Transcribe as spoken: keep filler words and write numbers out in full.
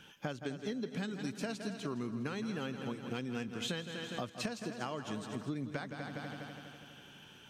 has been independently tested to remove ninety-nine point nine nine percent of tested allergens, including backpack.